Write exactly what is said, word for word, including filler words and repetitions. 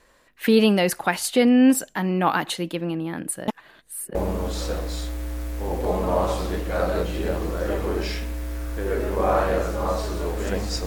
feeding those questions and not actually giving any answers. O pão nosso de cada dia nos dai hoje, perdoai as nossas ofensas,